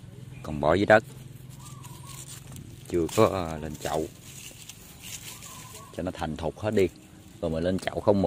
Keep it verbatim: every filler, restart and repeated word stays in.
còn bỏ dưới đất, chưa có lên chậu cho nó thành thục hết đi rồi mình lên chậu không.